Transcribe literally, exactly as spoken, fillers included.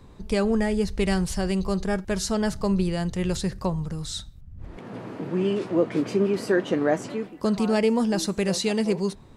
que aún hay esperanza de encontrar personas con vida entre los escombros. Continuaremos las operaciones de búsqueda